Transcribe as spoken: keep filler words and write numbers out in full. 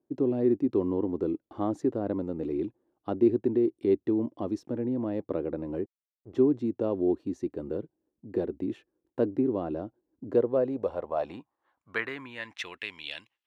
ആയിരത്തി തൊള്ളായിരത്തി തൊണ്ണൂറ് മുതൽ ഹാസ്യതാരമെന്ന നിലയിൽ അദ്ദേഹത്തിൻ്റെ ഏറ്റവും അവിസ്മരണീയമായ പ്രകടനങ്ങൾ ജോ ജീത്താ വോഹി സിക്കന്ദർ, ഗർദിഷ്, തക്ദീർവാല, ഗർവാലി ബഹർവാലി, ബഡേ മിയാൻ ചോട്ടെ മിയാൻ